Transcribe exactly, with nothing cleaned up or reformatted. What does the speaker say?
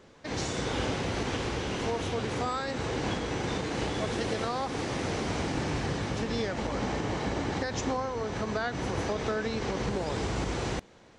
four forty-five. We're taking off to the airport. Catch more when we come back for four thirty with more.